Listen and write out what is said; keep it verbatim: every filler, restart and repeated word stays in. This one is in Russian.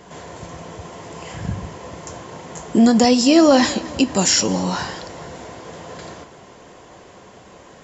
Надоело и пошло.